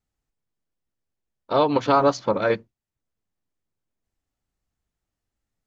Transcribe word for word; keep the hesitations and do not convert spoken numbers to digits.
اه، ما شعر اصفر، ايوه.